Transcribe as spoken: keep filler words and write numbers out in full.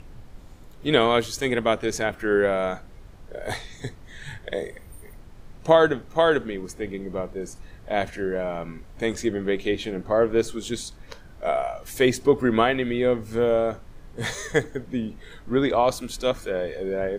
you know, I was just thinking about this after uh, part of part of me was thinking about this after um, Thanksgiving vacation, and part of this was just uh, Facebook reminding me of uh, the really awesome stuff that I, that I